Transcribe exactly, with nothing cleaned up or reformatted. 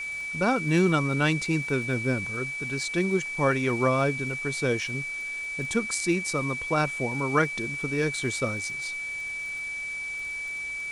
About noon on the nineteenth of November, the distinguished party arrived in a procession and took seats on the platform erected for the exercises.